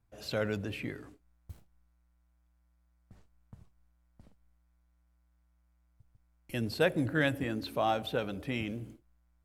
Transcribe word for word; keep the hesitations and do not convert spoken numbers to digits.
started this year. In Second Corinthians five seventeen,